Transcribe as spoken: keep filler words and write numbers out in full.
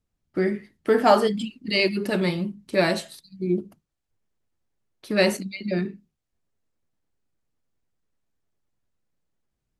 Por, por causa de emprego também, que eu acho que, que vai ser melhor.